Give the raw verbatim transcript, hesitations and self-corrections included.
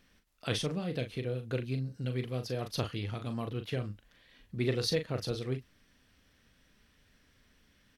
Այսօրվա հայտակիրը գրգին նվիրված է Արցախի հակամարտության։ Բիդե լսեք հարցազրույց